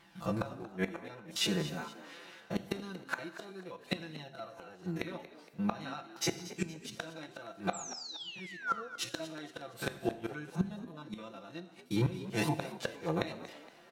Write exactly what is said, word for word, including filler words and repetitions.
건강 보호에 영향을 미치게 됩니다. 이때는 가입 자격이 어떻게 되느냐에 따라 달라지는데요. 만약 재직 중인 직장 가입자라든가 휴직 후 직장 가입자로서의 보호를 삼 년 동안 이어나가는 임의 계속 가입자의 경우에